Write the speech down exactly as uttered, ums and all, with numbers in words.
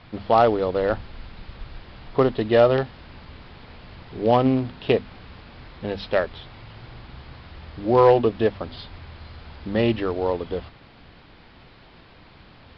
and flywheel there, put it together, one kick, and it starts. World of difference. Major world of difference.